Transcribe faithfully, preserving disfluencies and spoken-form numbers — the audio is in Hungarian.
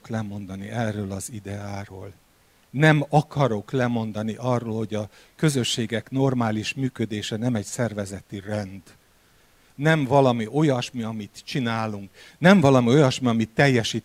lemondani erről az ideáról. Nem akarok lemondani arról, hogy a közösségek normális működése nem egy szervezeti rend. Nem valami olyasmi, amit csinálunk. Nem valami olyasmi, amit teljesít